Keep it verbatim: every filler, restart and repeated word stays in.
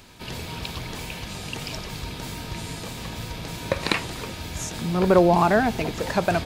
A little bit of water. I think it's a cup and a